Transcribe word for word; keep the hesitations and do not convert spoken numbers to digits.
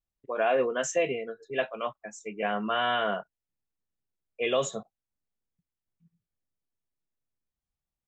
temporada de una serie, no sé si la conozcas, se llama El Oso.